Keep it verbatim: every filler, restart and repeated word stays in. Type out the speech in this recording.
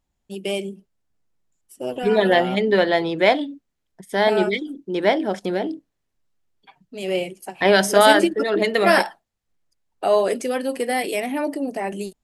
نيبال. الصين ولا صراحة. الهند ولا نيبال؟ بس انا اه. نيبال، نيبال هو في نيبال. نيبال صح، ايوه، بس بس هو انتي الصين برضو والهند ما في. كده. اه انتي برضو كده، يعني احنا ممكن متعادلين.